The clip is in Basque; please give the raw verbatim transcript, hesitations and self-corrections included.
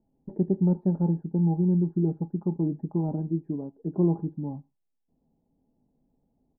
Ezkerrek martxan jarri zuten mugimendu filosofiko-politiko garrantzitsu bat: ekologismoa.